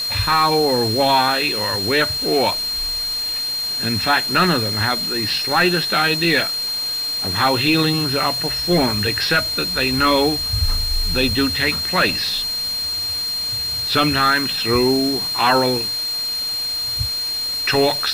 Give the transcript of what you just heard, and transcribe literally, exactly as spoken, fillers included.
how or why or wherefore. In fact, none of them have the slightest idea of how healings are performed, except that they know they do take place, sometimes through oral talks